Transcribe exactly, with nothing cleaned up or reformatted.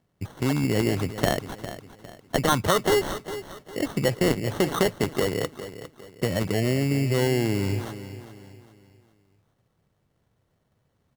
Like on purpose? That's it, that's it, that's cryptic. Like, oh,